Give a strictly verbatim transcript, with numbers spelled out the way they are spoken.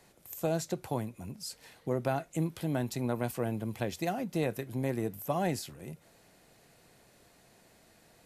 first appointments were about implementing the referendum pledge. The idea that it was merely advisory